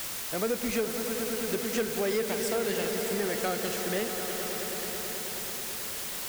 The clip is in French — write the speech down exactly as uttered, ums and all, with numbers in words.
Et moi, depuis que, je, depuis que je le voyais faire ça, j'ai arrêté de fumer, mais quand, quand je fumais,